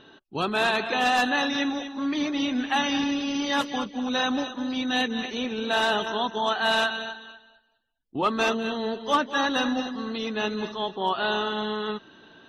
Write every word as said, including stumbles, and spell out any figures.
وما كان لمؤمن أن يقتل مؤمنا إلا خطأ ومن قتل مؤمنا خطأ